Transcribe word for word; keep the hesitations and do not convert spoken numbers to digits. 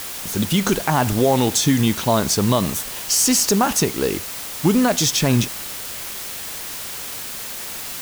And if you could add one or two new clients a month systematically, wouldn't that just change